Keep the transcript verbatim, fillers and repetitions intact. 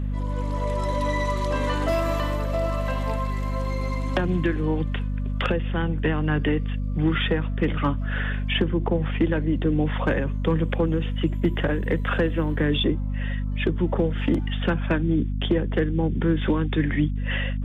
Dame de Lourdes, très sainte Bernadette, vous chers pèlerins, je vous confie la vie de mon frère, dont le pronostic vital est très engagé. Je vous confie sa famille qui a tellement besoin de lui.